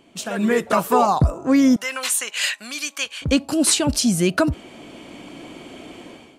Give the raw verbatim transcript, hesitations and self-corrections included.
C'est une métaphore. Oui. Dénoncer, militer et conscientiser comme...